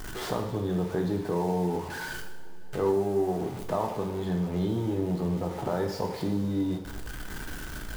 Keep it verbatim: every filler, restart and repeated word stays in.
Estados Unidos, acreditou. Eu tava planejando ir uns anos atrás, só que